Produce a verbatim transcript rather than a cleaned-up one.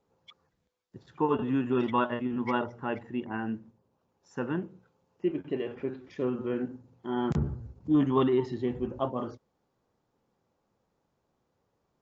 It's caused usually by adenovirus type three and seven. Typically affect children and usually associated with upper